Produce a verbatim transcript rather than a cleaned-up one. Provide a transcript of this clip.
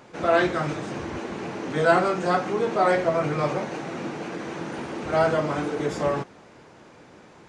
तराई कांग्रेस वीरानंद झा पूरे तराई कमर हिला राजा महेंद्र के शरण